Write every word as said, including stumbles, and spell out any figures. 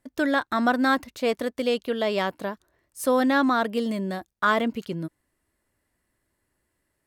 അടുത്തുള്ള അമർനാഥ് ക്ഷേത്രത്തിലേക്കുള്ള യാത്ര സോനാമാർഗിൽ നിന്ന് ആരംഭിക്കുന്നു.